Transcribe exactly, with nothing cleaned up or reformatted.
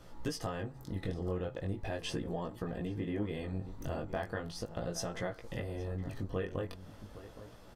This time, you can load up any patch that you want from any video game uh, background uh, soundtrack, and you can play it like